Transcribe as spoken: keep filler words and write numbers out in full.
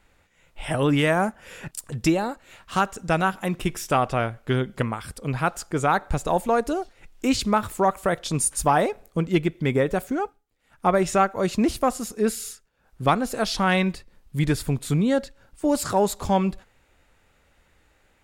Hell yeah. Der hat danach einen Kickstarter ge- gemacht und hat gesagt, passt auf, Leute, ich mache Frog Fractions zwei und ihr gebt mir Geld dafür, aber ich sag euch nicht, was es ist, wann es erscheint, wie das funktioniert, wo es rauskommt.